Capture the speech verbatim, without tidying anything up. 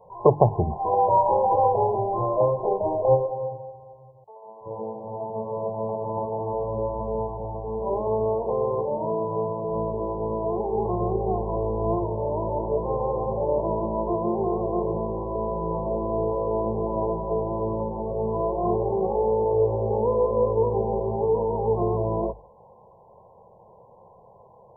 Lepasin.